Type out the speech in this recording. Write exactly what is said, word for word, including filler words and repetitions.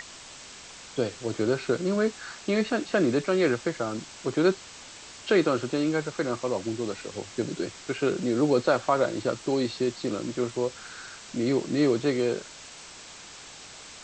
对，我觉得是因为因为像像你的专业是非常，我觉得这一段时间应该是非常好找工作的时候，对不对？就是你如果再发展一下多一些技能，就是说你有你有这个